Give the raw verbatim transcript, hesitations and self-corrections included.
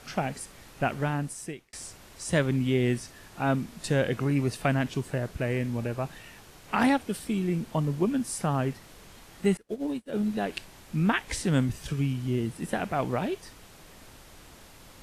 tracks that ran six, seven years um, to agree with financial fair play and whatever. I have the feeling on the women's side, there's always only like maximum three years. Is that about right?